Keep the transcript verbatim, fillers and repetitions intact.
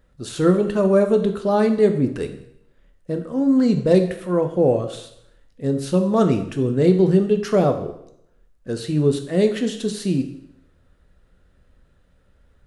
The servant, however, declined everything, and only begged for a horse and some money to enable him to travel, as he was anxious to see